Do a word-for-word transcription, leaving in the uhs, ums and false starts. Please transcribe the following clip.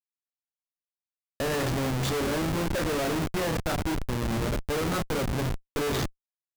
Se da en cuenta que Valencia está justo en Barcelona, pero tres